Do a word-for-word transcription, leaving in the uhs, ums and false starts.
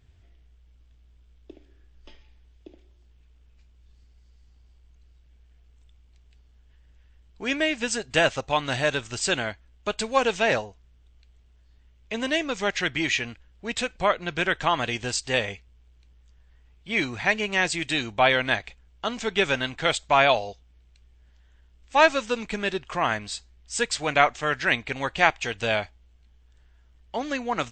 We may visit death upon the head of the sinner, but to what avail? In the name of retribution, we took part in a bitter comedy this day. You, hanging as you do by your neck, unforgiven and cursed by all. Five of them committed crimes, six went out for a drink and were captured there. Only one of